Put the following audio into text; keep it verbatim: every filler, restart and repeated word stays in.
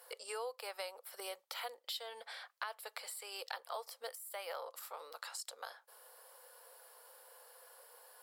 that you're giving for the intention, advocacy, and ultimate sale from the customer.